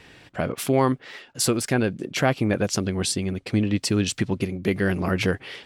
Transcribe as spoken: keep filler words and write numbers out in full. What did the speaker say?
private forum. So it was kind of tracking that. That's something we're seeing in the community too, just people getting bigger and larger.